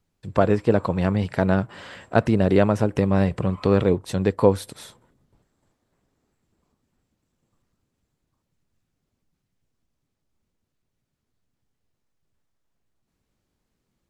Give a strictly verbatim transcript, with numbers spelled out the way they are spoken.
Parece que la comida mexicana atinaría más al tema de pronto de reducción de costos.